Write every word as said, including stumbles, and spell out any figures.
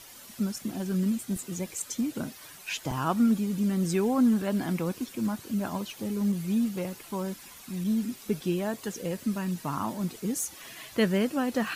müssten also mindestens sechs Tiere sterben. Diese Dimensionen werden einem deutlich gemacht in der Ausstellung, wie wertvoll, wie begehrt das Elfenbein war und ist. Der weltweite